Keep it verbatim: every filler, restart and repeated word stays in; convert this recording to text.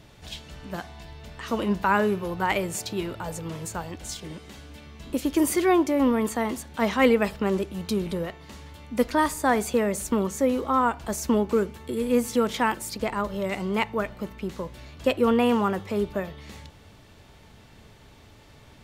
that how invaluable that is to you as a marine science student. If you're considering doing marine science, I highly recommend that you do do it. The class size here is small, so you are a small group. It is your chance to get out here and network with people, get your name on a paper,